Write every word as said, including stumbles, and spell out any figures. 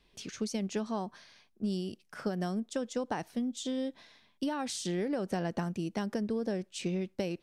体出现之后，你可能就只有百分之一二十留在了当地，但更多的其实被